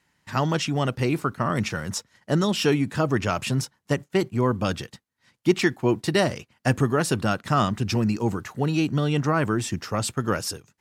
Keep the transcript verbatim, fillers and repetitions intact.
how much you want to pay for car insurance, and they'll show you coverage options that fit your budget. Get your quote today at Progressive dot com to join the over twenty-eight million drivers who trust Progressive.